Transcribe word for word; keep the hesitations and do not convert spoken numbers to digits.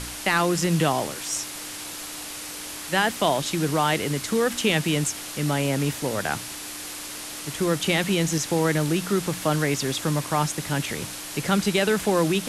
thousand dollars. That fall, she would ride in the Tour of Champions in Miami, Florida. The Tour of Champions is for an elite group of fundraisers from across the country. They come together for a week